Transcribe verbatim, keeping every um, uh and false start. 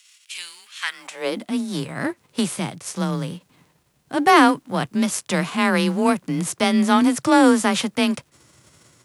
Two hundred a year, he said slowly. About what Mister Harry Wharton spends on his clothes, I should think.